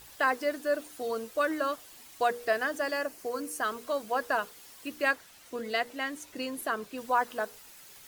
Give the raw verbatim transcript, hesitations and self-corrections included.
ताजेर जर फोन पडलो पडटना जाल्यार फोन सामको वता कित्याक फुडल्यांतल्यान स्क्रीन सामकी वाट लाग